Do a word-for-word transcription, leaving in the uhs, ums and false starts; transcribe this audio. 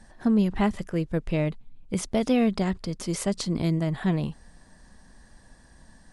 homeopathically prepared, is better adapted to such an end than honey.